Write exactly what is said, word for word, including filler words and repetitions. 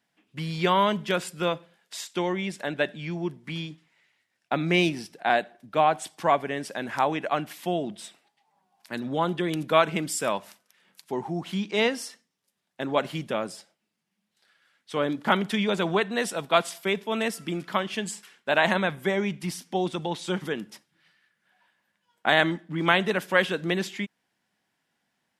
beyond just the stories, and that you would be amazed at God's providence and how it unfolds, and wonder in God himself for who he is and what he does. So I'm coming to you as a witness of God's faithfulness, being conscious that I am a very disposable servant. I am reminded afresh that ministry